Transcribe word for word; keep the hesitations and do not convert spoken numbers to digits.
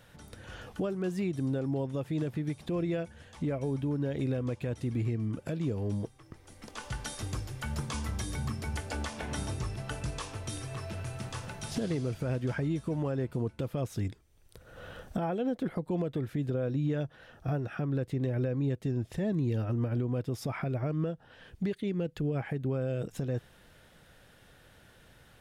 والمزيد من الموظفين في فيكتوريا يعودون إلى مكاتبهم اليوم. سليم الفهد يحييكم وعليكم التفاصيل. أعلنت الحكومة الفيدرالية عن حملة إعلامية ثانية عن معلومات الصحة العامة بقيمة واحد وثلاثين